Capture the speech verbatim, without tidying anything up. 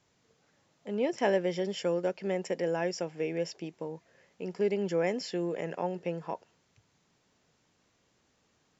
A New television Show documented The Lives of various People including Joanne Soo and Ong Peng Hock